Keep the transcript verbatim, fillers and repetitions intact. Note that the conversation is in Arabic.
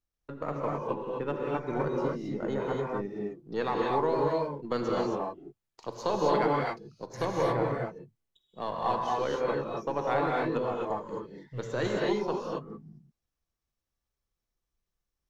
بقى فقط كده لحد دلوقتي اي حد يلعب كوره بنزل على طول. اتصاب وارجع تاني، اتصاب وارجع تاني. اه اقعد شويه لغايه ما الاصابه تعالج وانزل العب تاني. بس اي فرصه